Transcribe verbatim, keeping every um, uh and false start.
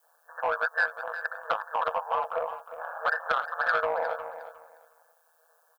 toilet, there's some sort of a logo, but it's not clear at all.